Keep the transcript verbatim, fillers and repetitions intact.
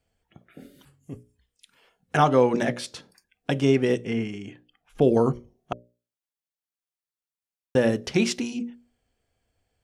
And I'll go next. I gave it a four. I said tasty,